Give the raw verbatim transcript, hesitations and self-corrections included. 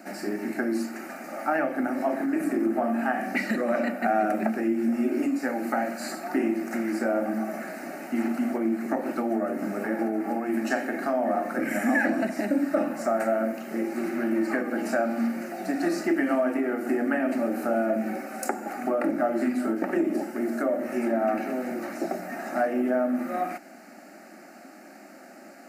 Because A, I can, I can lift it with one hand. Right. Um, the, the Intel Facts bid is um, you, you, well, you can prop a door open with it, or, or even jack a car up cleaning it up. So um, it, it really is good. But um, to just give you an idea of the amount of um, work that goes into a bid, we've got here a. Um,